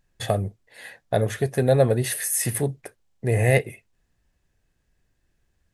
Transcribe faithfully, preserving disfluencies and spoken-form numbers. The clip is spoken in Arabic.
عني. انا مشكلتي ان انا ماليش في السي فود نهائي.